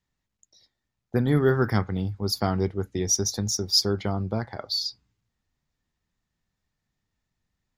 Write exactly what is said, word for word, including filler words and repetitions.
The New River Company was founded with the assistance of Sir John Backhouse.